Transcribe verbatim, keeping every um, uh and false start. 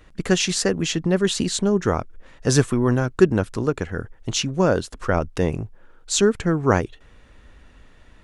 because she said we should never see Snowdrop, as if we were not good enough to look at her, and she was, the proud thing. Served her right.